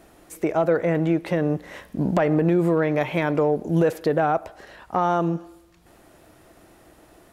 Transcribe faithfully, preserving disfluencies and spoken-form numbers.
The other end you can, by maneuvering a handle, lift it up. Um,